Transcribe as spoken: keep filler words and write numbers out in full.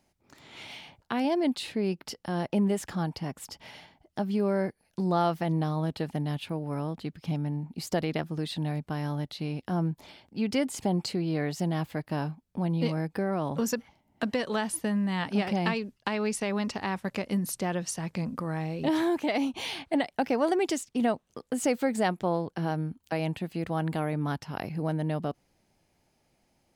I am intrigued uh, in this context of your love and knowledge of the natural world. You became an, you studied evolutionary biology. Um, you did spend two years in Africa when you it, were a girl. It was a, a bit less than that. Yeah, okay. I, I always say I went to Africa instead of second grade. Okay. And okay, well, let me just, you know, let's say, for example, um, I interviewed Wangari Maathai, who won the Nobel